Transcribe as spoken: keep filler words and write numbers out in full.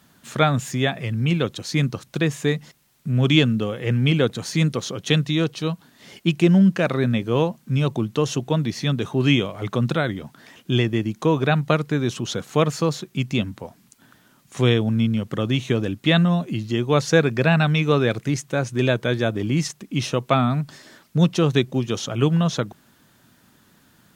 Francia en mil ochocientos trece, muriendo en mil ochocientos ochenta y ocho, y que nunca renegó ni ocultó su condición de judío, al contrario, le dedicó gran parte de sus esfuerzos y tiempo. Fue un niño prodigio del piano y llegó a ser gran amigo de artistas de la talla de Liszt y Chopin, muchos de cuyos alumnos